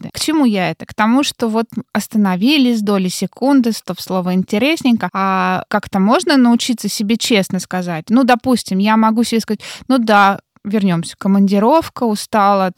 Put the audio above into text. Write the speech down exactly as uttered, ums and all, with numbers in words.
правды. К чему я это? К тому, что вот остановились доли секунды, стоп-слово интересненько, а как-то можно научиться себе честно сказать? Ну, допустим, я могу себе сказать, ну да, вернемся. Командировка, устала,